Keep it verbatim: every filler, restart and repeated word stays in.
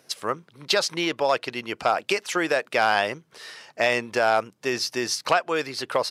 from just nearby Cardinia Park. Get through that game, and um, there's there's Clapworthy's across